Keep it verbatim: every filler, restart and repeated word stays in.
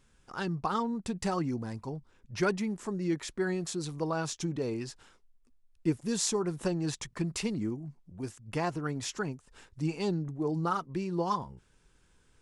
I'm bound to tell you, Mankell, judging from the experiences of the last two days, if this sort of thing is to continue, with gathering strength, the end will not be long.